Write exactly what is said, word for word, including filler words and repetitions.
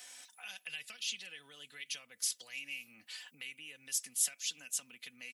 Uh, and I thought she did a really great job explaining maybe a misconception that somebody could make